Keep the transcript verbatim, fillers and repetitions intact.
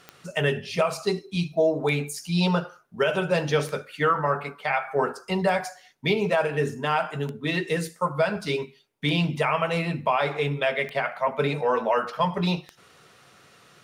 an adjusted equal weight scheme rather than just the pure market cap for its index, meaning that it is not and it is preventing being dominated by a mega cap company or a large company.